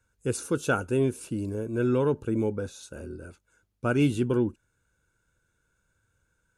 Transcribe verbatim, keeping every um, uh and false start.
e sfociate infine nel loro primo bestseller, Parigi brucia.